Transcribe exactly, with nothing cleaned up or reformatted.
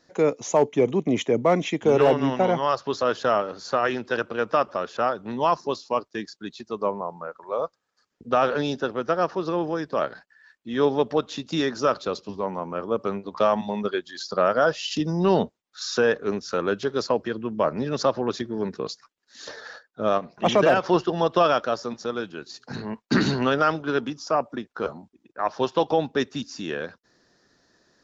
că s-au pierdut niște bani și că nu, reabilitarea... Nu, nu, nu a spus așa, s-a interpretat așa, nu a fost foarte explicită doamna Merlă, dar în interpretare a fost răuvoitoare. Eu vă pot citi exact ce a spus doamna Merlă, pentru că am înregistrarea și nu se înțelege că s-au pierdut bani. Nici nu s-a folosit cuvântul ăsta. Uh, ideea a fost următoarea, ca să înțelegeți. Noi ne-am grăbit să aplicăm. A fost o competiție